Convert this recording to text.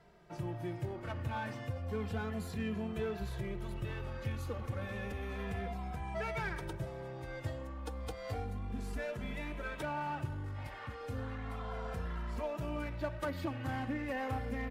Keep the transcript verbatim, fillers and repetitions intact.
ou ficou pra trás. Eu já não sigo meus instintos, medo de sofrer. E se eu me entregar, sou doente, apaixonado e ela tem